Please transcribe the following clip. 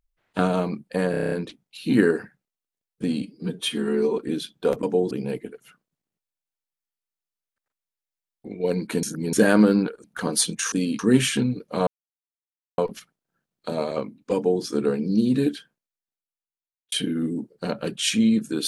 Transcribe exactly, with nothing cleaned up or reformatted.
Um, and here, the material is doubly negative. One can examine the concentration of, of uh, bubbles that are needed to uh, achieve this